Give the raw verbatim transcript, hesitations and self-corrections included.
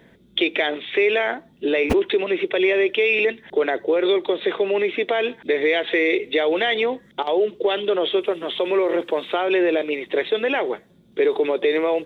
que cancela la ilustre Municipalidad de Keilen con acuerdo del Consejo Municipal desde hace ya un año, aun cuando nosotros no somos los responsables de la administración del agua. Pero como tenemos un